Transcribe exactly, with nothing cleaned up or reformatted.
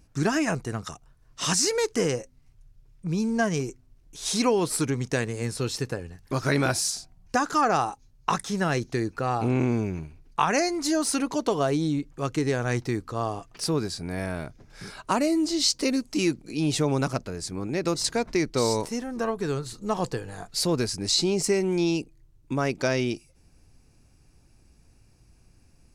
ブライアンってなんか初めてみんなに披露するみたいに演奏してたよね。わかります。だから飽きないというか、うん、アレンジをすることがいいわけではないというか。そうですね。アレンジしてるっていう印象もなかったですもんね。どっちかっていうとしてるんだろうけどなかったよね。そうですね。新鮮に毎回